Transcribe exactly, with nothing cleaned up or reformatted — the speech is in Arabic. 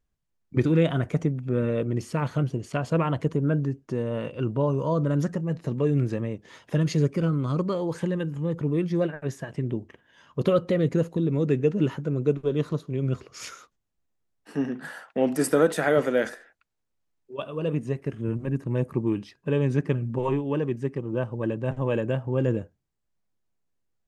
بتقول ايه؟ انا كاتب آه، من الساعه خمسة للساعه سبعة انا كاتب ماده آه، البايو. اه ده انا مذاكر ماده البايو من زمان، فانا مش هذاكرها النهارده واخلي ماده الميكروبيولوجي والعب الساعتين دول. وتقعد تعمل كده في كل مواد الجدول لحد ما الجدول يخلص واليوم يخلص. وما بتستفادش حاجة في الآخر. و- ولا بتذاكر ماده الميكروبيولوجي ولا بتذاكر البايو ولا بتذاكر ده ولا ده ولا ده ولا ده.